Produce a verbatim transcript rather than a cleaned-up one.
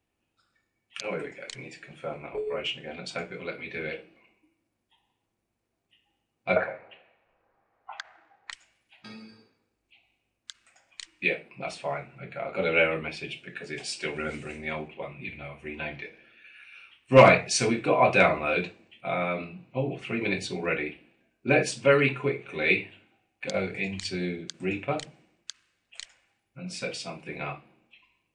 Oh, here we go. We need to confirm that operation again. Let's hope it will let me do it. Okay. Yeah, that's fine. Okay, I got an error message because it's still remembering the old one, even though I've renamed it. Right, so we've got our download. Um, oh, three minutes already. Let's very quickly go into Reaper and set something up.